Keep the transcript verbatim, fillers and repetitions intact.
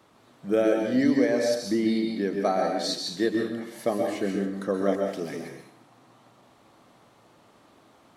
The U S B device didn't function correctly.